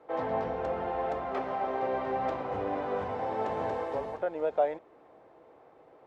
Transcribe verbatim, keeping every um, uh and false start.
নিমা কাহিনী